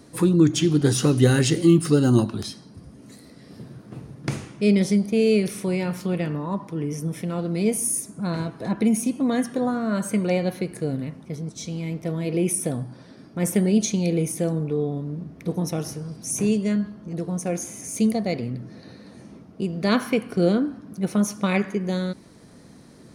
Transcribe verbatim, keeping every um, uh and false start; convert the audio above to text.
Foi o motivo da sua viagem em Florianópolis? E a gente foi a Florianópolis no final do mês, a, a princípio mais pela Assembleia da FECAM, né? Que a gente tinha então a eleição, mas também tinha a eleição do, do consórcio SIGA e do consórcio Sim Catarina. E da FECAM eu faço parte da